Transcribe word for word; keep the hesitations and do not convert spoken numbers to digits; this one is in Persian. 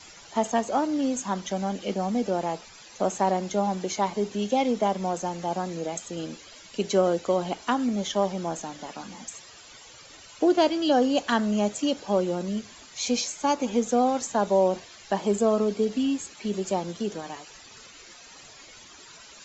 پس از آن نیز همچنان ادامه دارد تا سرانجام به شهر دیگری در مازندران می‌رسیم که جایگاه امن شاه مازندران است. او در این لایه امنیتی پایانی ششصد هزار سوار و هزار و دویست پیل جنگی دارد.